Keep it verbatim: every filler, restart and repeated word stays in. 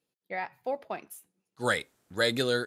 You're at four points. Great. Regular